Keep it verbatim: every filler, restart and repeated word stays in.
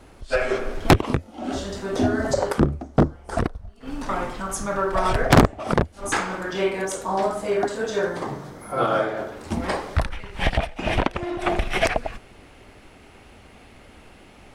Second. Motion to adjourn to the meeting by Councilmember Broderick, Councilmember Jacobs. All in favor to adjourn? Aye.